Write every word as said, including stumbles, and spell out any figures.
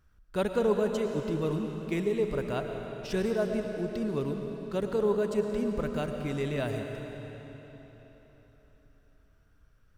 कर्करोगाचे ऊतीवरून केलेले प्रकार. शरीरातील ऊतींवरून कर्करोगाचे तीन प्रकार केलेले आहेत.